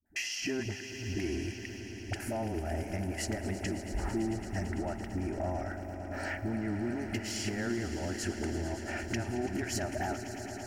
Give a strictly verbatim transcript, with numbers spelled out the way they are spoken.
should be to fall away and you step into who and what you are. When you're willing to share your voice with the world, to hold yourself out